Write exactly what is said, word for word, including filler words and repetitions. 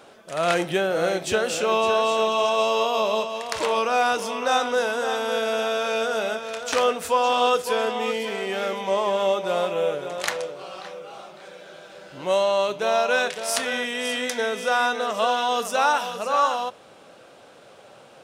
اگه چشو پر از نمه چون فاطمی مادر مادر سین زنها زهرا